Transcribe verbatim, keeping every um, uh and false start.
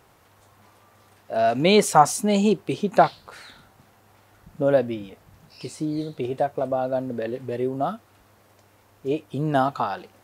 මේ සස්නෙහි පිහිටක් නොලැබීය. කිසියම් පිහිටක් ලබා ගන්න බැරි වුණා ඒ ඉන්නා කාලේ.